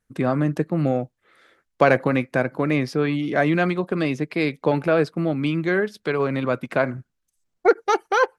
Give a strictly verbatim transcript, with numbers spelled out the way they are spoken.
Efectivamente, como para conectar con eso. Y hay un amigo que me dice que Cónclave es como Mean Girls, pero en el Vaticano.